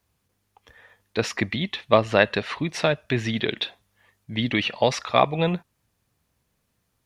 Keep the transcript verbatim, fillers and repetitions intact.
Das Gebiet war seit der Frühzeit besiedelt, wie durch Ausgrabungen